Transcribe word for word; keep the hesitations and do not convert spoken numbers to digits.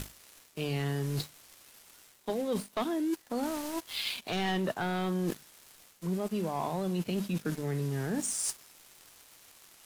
and full of fun. Hello. And um, we love you all, and we thank you for joining us.